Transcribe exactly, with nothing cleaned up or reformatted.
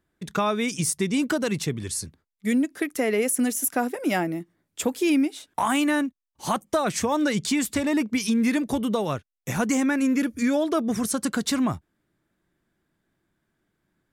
Kahveyi istediğin kadar içebilirsin. Günlük kırk TL'ye sınırsız kahve mi yani? Çok iyiymiş. Aynen. Hatta şu anda iki yüz TL'lik bir indirim kodu da var. E hadi hemen indirip üye ol da bu fırsatı kaçırma.